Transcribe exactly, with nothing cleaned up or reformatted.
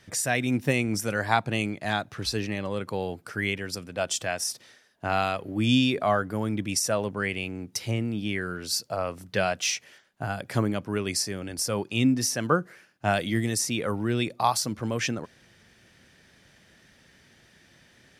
exciting things that are happening at Precision Analytical, creators of the Dutch test. Uh, we are going to be celebrating ten years of Dutch uh, coming up really soon. And so in December, uh, you're going to see a really awesome promotion that